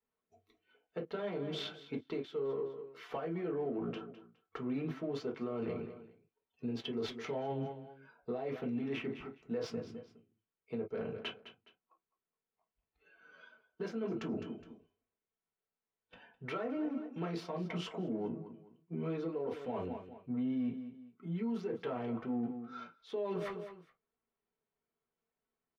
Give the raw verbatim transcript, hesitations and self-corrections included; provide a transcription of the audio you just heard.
At times, it takes a five year old to reinforce that learning and instill a strong life and leadership lesson in a parent. Lesson number two: driving my son to school is a lot of fun. We use that time to solve